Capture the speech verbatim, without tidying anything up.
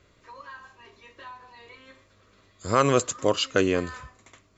ганвест порш кайен